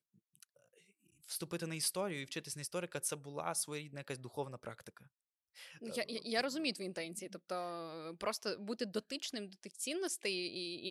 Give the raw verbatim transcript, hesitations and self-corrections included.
вступити на історію і вчитись на історика, це була своєрідна якась духовна практика. Я, я, я розумію твої інтенції, тобто просто бути дотичним до тих цінностей і, і,